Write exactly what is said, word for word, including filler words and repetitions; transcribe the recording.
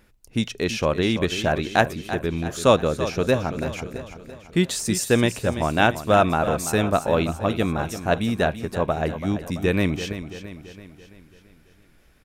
هیچ اشاره‌ای به شریعتی که به موسی داده شده هم نشده. هیچ سیستم کهانت و مراسم و آیین‌های مذهبی در کتاب ایوب دیده نمیشه.